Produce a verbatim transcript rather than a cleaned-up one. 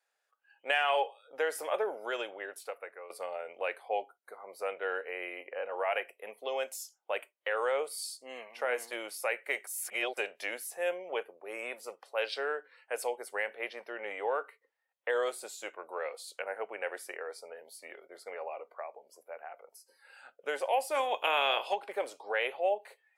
Now, there's some other really weird stuff that goes on. Like, Hulk comes under a an erotic influence. Like, Eros mm-hmm. tries to psychic skill seduce him with waves of pleasure as Hulk is rampaging through New York. Eros is super gross, and I hope we never see Eros in the M C U. There's going to be a lot of problems if that happens. There's also, uh, Hulk becomes Grey Hulk,